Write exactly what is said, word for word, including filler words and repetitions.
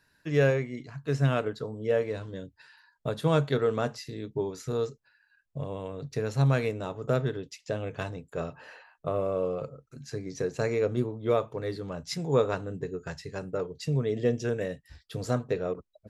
이야기 학교 생활을 좀 이야기하면 어, 중학교를 마치고서 어, 제가 사막에 있는 아부다비로 직장을 가니까 어, 저기 저 자기가 미국 유학 보내주면 친구가 갔는데 그 같이 간다고 친구는 일 년 전에 중삼 때 가고